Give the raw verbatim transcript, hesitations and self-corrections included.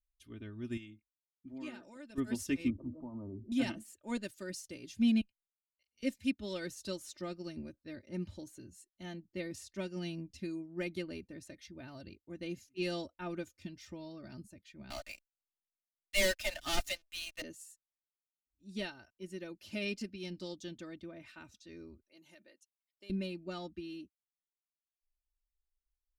where they're really more yeah, or the approval seeking conformity. Yes, uh-huh. or the first stage, meaning if people are still struggling with their impulses and they're struggling to regulate their sexuality, or they feel out of control around sexuality, there can often be this, yeah, is it okay to be indulgent or do I have to inhibit? They may well be